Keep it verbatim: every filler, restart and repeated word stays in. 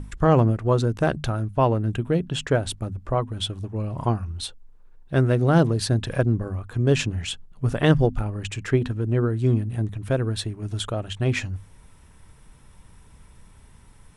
Parliament was at that time fallen into great distress by the progress of the royal arms, and they gladly sent to Edinburgh commissioners with ample powers to treat of a nearer union and confederacy with the Scottish nation.